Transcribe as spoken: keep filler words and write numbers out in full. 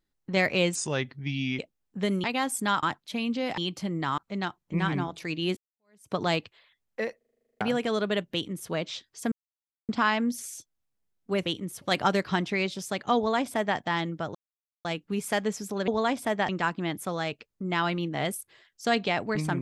there is it's like the the I guess not change it. I need to not not mm-hmm. not in all treaties, of course, but like it, maybe like a little bit of bait and switch sometimes with bait and like other countries, just like, oh well, I said that then, but like, like we said this was a living. Well, I said that in document, so like now I mean this. So I get where mm-hmm. some